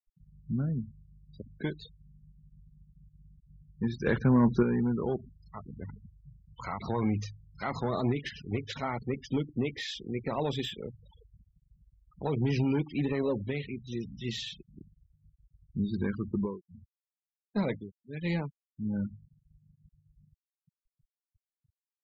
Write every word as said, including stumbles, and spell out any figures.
Nee, dat is kut. Is het echt helemaal op de, je bent op? Het gaat gewoon niet. Het gaat gewoon aan niks. Niks gaat, niks lukt, niks. niks alles is, uh, alles mislukt. Iedereen loopt weg. Het is, het is... Je zit echt op de boot. Ja, ik wil het zeggen, ja. Ja.